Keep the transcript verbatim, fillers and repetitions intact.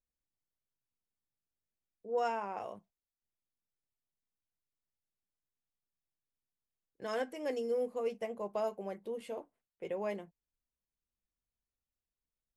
Wow. No, no tengo ningún hobby tan copado como el tuyo, pero bueno.